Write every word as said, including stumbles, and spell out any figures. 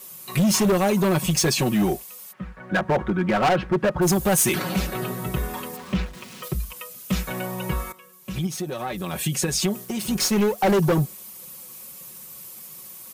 Glissez le rail dans la fixation du haut. La porte de garage peut à présent passer. Glissez le rail dans la fixation et fixez-le à l'aide d'un